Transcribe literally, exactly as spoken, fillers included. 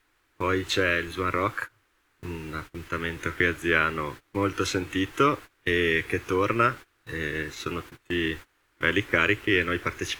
Poi c'è il Swan Rock, un appuntamento qui a Ziano molto sentito e che torna, e sono tutti belli carichi e noi partecipiamo